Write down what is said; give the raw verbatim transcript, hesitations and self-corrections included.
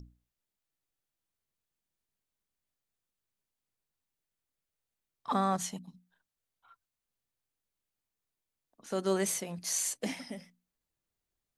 Ah, sim. Os adolescentes.